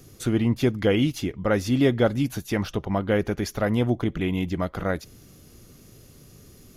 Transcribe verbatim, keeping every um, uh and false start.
суверенитет Гаити, Бразилия гордится тем, что помогает этой стране в укреплении демократии.